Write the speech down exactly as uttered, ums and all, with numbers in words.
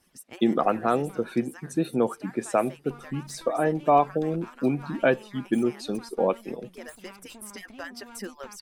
Im Anhang befinden sich noch die Gesamtbetriebsvereinbarungen und die I T-Benutzungsordnung.